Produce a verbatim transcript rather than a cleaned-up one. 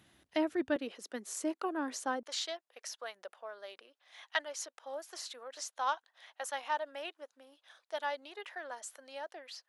Everybody has been sick on our side the ship, explained the poor lady, and I suppose the stewardess thought, as I had a maid with me, that I needed her less than the others.